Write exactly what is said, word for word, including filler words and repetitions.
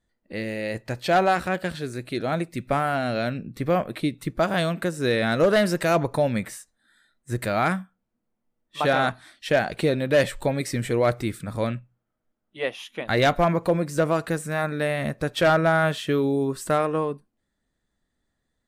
תצ'אלה אחר כך שזה כאילו היה לי טיפה טיפה טיפה רעיון כזה, אני לא יודע אם זה קרה בקומיקס. זה קרה? כי אני יודע יש קומיקסים של What If, נכון? יש, כן. היה פעם בקומיקס דבר כזה על תצ'אלה שהוא סטארלורד?